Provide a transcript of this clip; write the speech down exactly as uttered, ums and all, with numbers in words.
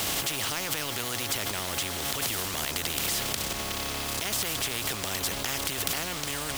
High availability technology will put your mind at ease. S H A combines an active and a mirror